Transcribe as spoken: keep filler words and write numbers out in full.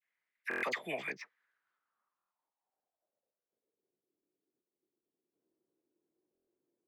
C'est pas trop en fait.